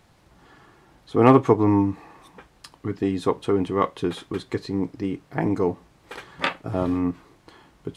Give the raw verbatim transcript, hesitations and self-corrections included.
So another problem with these opto interrupters was getting the angle um,